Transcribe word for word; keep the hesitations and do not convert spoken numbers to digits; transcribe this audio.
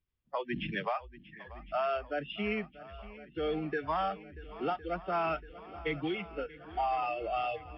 sau de cineva, dar și că undeva latura asta egoistă a, a